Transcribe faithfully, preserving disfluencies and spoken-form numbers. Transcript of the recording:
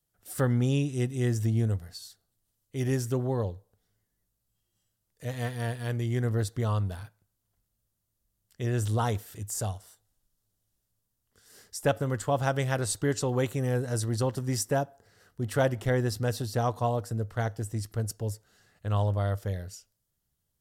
For me, it is the universe. It is the world. And, and the universe beyond that. It is life itself. Step number twelve, having had a spiritual awakening as a result of these steps, we try to carry this message to alcoholics and to practice these principles in all of our affairs.